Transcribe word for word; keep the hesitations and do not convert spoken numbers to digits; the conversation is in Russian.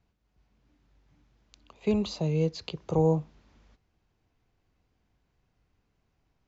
фильм советский про